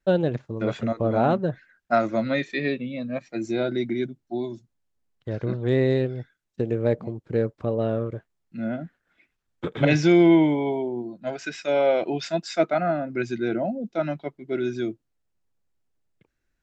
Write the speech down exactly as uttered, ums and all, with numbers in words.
ano, ele falou Até o uma final do ano. temporada. Ah, vamos aí, Ferreirinha, né? Fazer a alegria do povo, Quero ver se ele vai cumprir a palavra. né? Mas o. Mas você só. O Santos só tá no Brasileirão ou tá na Copa do Brasil?